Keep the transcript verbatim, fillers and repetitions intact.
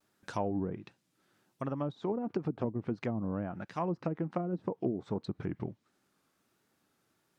Cole Reed. One of the most sought-after photographers going around, Nicole has taken photos for all sorts of people.